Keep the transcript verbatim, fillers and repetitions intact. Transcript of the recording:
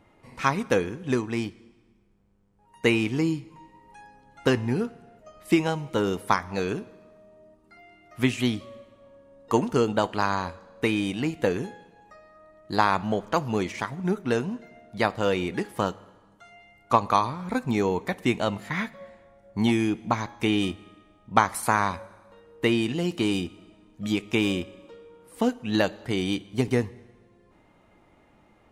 Thái tử Lưu Ly. Tỳ ly, tên nước, phiên âm từ Phạn ngữ. Viri cũng thường đọc là Tỳ Ly Tử, là một trong mười sáu nước lớn vào thời Đức Phật. Còn có rất nhiều cách phiên âm khác như Bạc Kỳ, Bạc Xà, Tỳ Lê Kỳ, Việt Kỳ, Phất Lật Thị, vân vân.